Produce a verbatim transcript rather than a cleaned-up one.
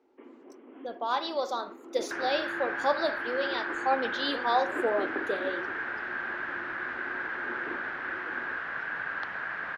The body was on display for public viewing at Carnegie Hall for a day.